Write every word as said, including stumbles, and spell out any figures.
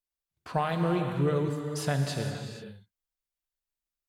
Primary Growth Center.